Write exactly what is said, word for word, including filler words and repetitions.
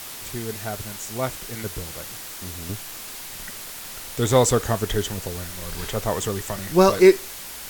two inhabitants left in the building. Mm-hmm. There's also a confrontation with the landlord, which I thought was really funny. Well, it